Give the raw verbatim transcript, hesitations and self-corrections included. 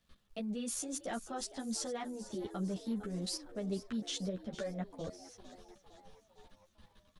And this is the accustomed solemnity of the Hebrews when they pitch their tabernacles.